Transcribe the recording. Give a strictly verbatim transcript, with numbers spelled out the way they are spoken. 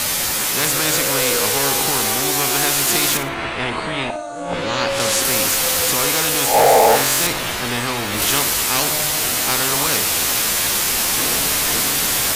That's basically a hardcore move of a hesitation and create a lot of space. So all you gotta do is press the left stick and then he'll jump out out of the way.